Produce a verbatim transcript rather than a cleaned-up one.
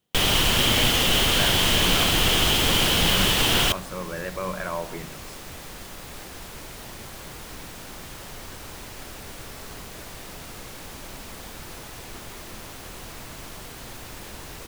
Also available at all windows.